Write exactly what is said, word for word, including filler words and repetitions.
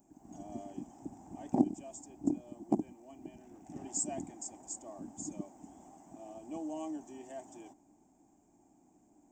uh, I can adjust it uh, within one minute or thirty seconds at the start. So uh, no longer do you have to